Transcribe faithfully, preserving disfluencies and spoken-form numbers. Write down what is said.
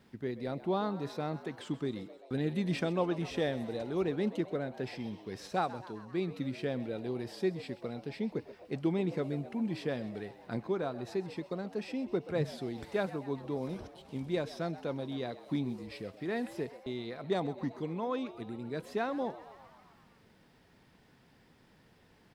di Antoine de Saint-Exupéry. Venerdì diciannove dicembre alle ore venti e quarantacinque, sabato venti dicembre alle ore sedici e quarantacinque e domenica ventuno dicembre ancora alle sedici e quarantacinque presso il Teatro Goldoni in via Santa Maria quindici a Firenze. E abbiamo qui con noi, e li ringraziamo,